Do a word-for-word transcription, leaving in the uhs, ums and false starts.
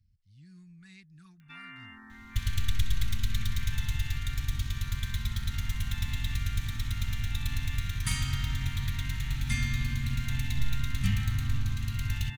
You made no bargain.